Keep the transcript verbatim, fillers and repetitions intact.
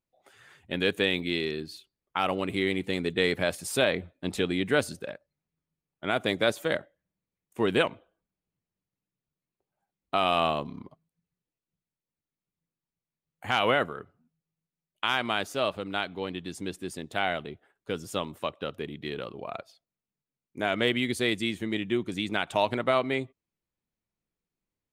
And their thing is, I don't want to hear anything that Dave has to say until he addresses that. And I think that's fair for them. Um, however, I myself am not going to dismiss this entirely because of something fucked up that he did otherwise. Now, maybe you could say it's easy for me to do because he's not talking about me.